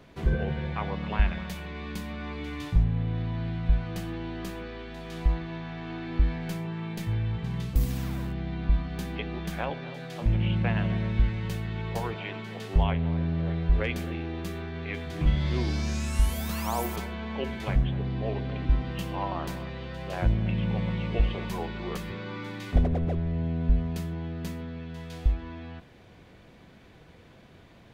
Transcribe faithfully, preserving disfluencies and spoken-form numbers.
of our planet. It would help understand the origin of life more greatly if we knew how complex the molecules are that these comets also go to Earth.